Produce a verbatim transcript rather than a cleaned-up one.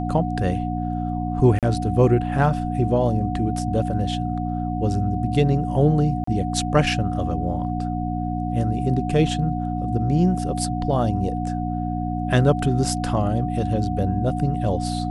Comte, who has devoted half a volume to its definition, was in the beginning only the expression of a want, and the indication of the means of supplying it, and up to this time it has been nothing else.